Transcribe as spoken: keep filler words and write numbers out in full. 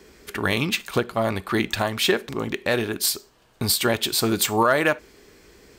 range, click on the create time shift. I'm going to edit it and stretch it so that it's right up